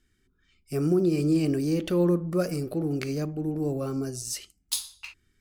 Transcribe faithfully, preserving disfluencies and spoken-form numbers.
Emmunyeenye eno yeetooloddwa enkulungo eya bbululu ow'amazzi.